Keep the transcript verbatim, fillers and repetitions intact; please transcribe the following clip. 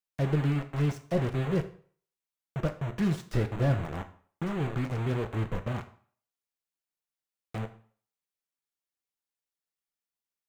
I believe he's editing it. But do stick them up. We will be a little group of us.